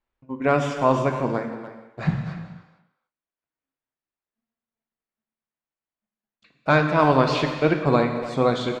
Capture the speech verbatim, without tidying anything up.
Bu biraz fazla kolay. Ben tamam o zaman şıkları kolay soru